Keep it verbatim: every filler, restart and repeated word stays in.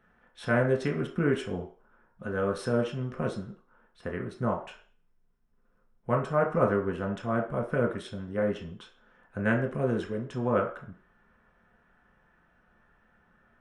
saying that it was brutal, although a surgeon present said it was not. One tied brother was untied by Ferguson, the agent, and then the brothers went to work.